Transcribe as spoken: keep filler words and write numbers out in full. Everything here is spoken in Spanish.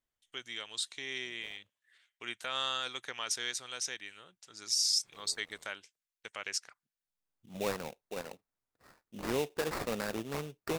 Pues digamos que ahorita lo que más se ve son las series, ¿no? Entonces, no sé qué tal te parezca. Bueno, bueno, yo personalmente